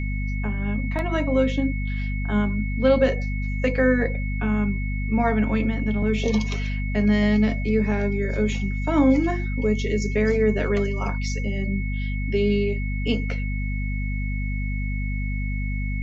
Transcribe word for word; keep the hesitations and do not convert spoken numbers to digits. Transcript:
um, kind of like a lotion, a um, little bit thicker, um, more of an ointment than a lotion. And then you have your Ocean Foam, which is a barrier that really locks in the ink.